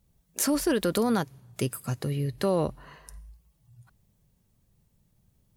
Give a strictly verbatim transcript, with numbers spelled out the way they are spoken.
そうするとどうなっていくかというと、